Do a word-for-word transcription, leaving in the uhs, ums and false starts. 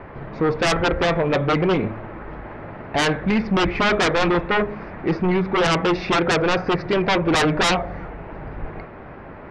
So start करते हैं from the beginning and please make sure कर दें दोस्तों इस न्यूज को यहाँ पे शेयर कर देना। सिक्सटीन्थ ऑफ जुलाई का